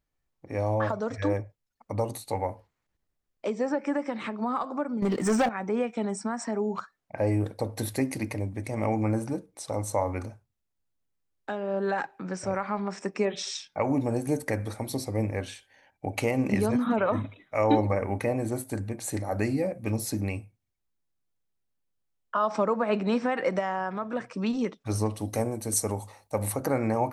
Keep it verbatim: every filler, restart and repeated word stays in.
يا حضرته. يا حضرت طبعا. ازازة كده كان حجمها اكبر من الازازة العادية، كان اسمها صاروخ. ايوه، طب تفتكري كانت بكام اول ما نزلت؟ سؤال صعب ده. أه لا بصراحة ما افتكرش. اول ما نزلت كانت بخمسة وسبعين قرش، وكان يا ازازة نهار ال- ابيض. اه والله، وكان ازازة البيبسي العادية بنص جنيه. اه فربع جنيه فرق، ده مبلغ كبير. بالظبط، وكانت الصاروخ. طب فاكرة ان هو